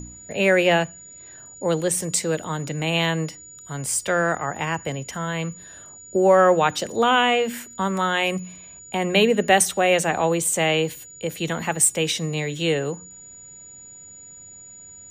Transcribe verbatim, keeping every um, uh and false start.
area, or listen to it on demand on Stir, our app, anytime, or watch it live online. And maybe the best way, as I always say, if, if you don't have a station near you,